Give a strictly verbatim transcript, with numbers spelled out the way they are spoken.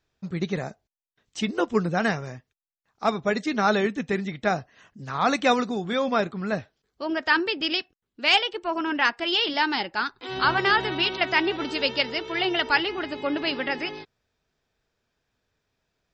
பிடிக்கிறா. சின்ன பொண்ணு தானே அவ அவ படிச்சு நாலு எழுத்து தெரிஞ்சுக்கிட்டா நாளைக்கு அவளுக்கு உபயோகமா இருக்கும்ல. உங்க தம்பி திலீப் வேலைக்கு போகணும்ன்ற அக்கறையே இல்லாம இருக்கான். அவனாவது வீட்டுல தண்ணி பிடிச்சு வைக்கிறது, பிள்ளைங்களை பள்ளிக்கூடத்துக்கு கொண்டு போய் விடுறது,